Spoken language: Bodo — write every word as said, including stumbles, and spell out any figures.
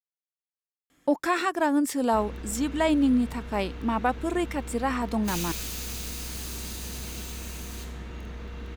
अखा हाग्रा ओनसोलाव जिप लाइनिंनि थाखाय माबाफोर रैखाथि राहा दं नामा?